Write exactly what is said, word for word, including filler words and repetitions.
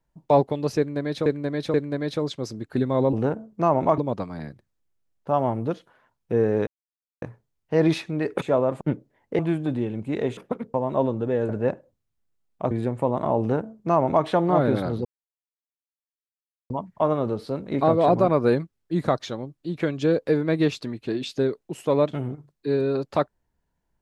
Balkonda serinlemeye, çal- serinlemeye, çal- serinlemeye çalışmasın. Bir klima alalım Tamam, ak- adama yani. tamamdır. Ee, her iş şimdi eşyalar falan. E düzdü diyelim ki eşya falan alındı beğendi. Akşam falan aldı. Tamam, akşam ne Aynen yapıyorsunuz abi. o zaman? Adana'dasın ilk Abi akşamın. Adana'dayım. İlk akşamım. İlk önce evime geçtim ilk. İşte ustalar Hı hı. e,